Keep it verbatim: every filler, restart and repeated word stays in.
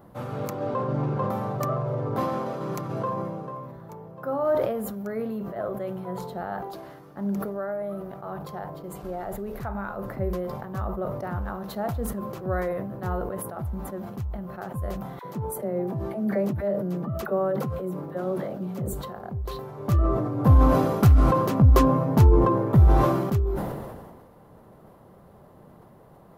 God is really building his church and growing our churches here. As we come out of COVID and out of lockdown, our churches have grown now that we're starting to be in person. So in Great Britain, God is building his church.